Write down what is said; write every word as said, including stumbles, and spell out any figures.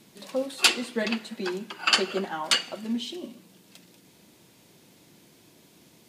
The toast is ready to be taken out of the machine.